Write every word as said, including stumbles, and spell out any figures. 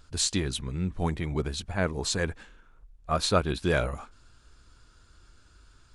The steersman, pointing with his paddle, said, "Our sight is there."